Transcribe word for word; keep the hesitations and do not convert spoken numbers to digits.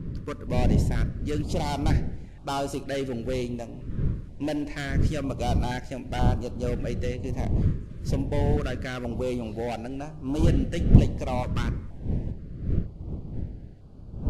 bột bò để sạt dương tràn này bao dịch đây vùng về nằng mình tha khi mà gần na khi ba nhật nhôm ấy thế cứ thà sông bô đại ca vùng về vùng vòn nâng đó miền tích lịch cò bạc